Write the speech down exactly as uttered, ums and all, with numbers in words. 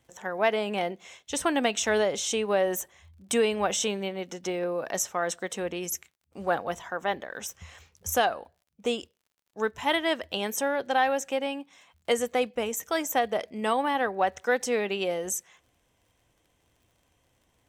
her wedding, and just wanted to make sure that she was doing what she needed to do as far as gratuities went with her vendors. So the repetitive answer that I was getting is that they basically said that no matter what the gratuity is,